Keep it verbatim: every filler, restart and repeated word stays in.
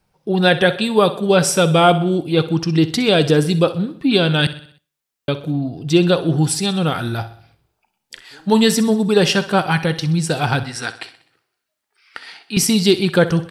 unatakiwa kuwa sababu ya kutuletea jaziba mpya na ya kujenga uhusiano na Allah. Mwenyezi Mungu bila shaka atatimiza ahadi zake. Isije ikatokea